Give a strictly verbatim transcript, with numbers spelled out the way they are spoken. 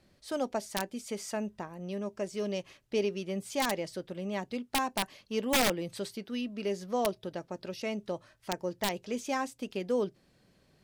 Sono passati sessanta anni, un'occasione per evidenziare, ha sottolineato il Papa, il ruolo insostituibile svolto da quattrocento facoltà ecclesiastiche ed oltre